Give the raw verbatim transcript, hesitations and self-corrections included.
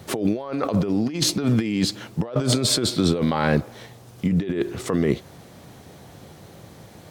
For one of the least of these brothers and sisters of mine, you did it for me.